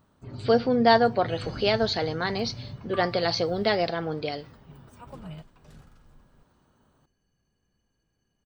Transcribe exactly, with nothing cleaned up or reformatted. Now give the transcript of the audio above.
Fue fundado por refugiados alemanes durante la Segunda Guerra Mundial.